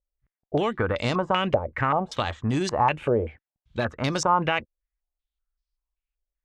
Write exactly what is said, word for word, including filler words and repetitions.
Or go to amazon.com slash news ad free. That's Amazon dot com.